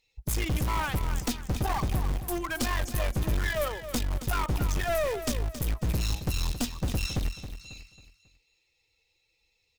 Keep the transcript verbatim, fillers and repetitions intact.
T-I, fuck, who the master for real, Double Q.